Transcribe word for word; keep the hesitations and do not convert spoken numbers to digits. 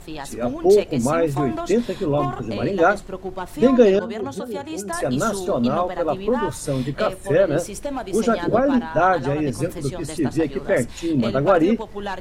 a pouco mais de oitenta quilômetros de Maringá, vem ganhando relevância nacional pela produção de café, né, cuja qualidade é exemplo do que se vê aqui pertinho em Maraguari,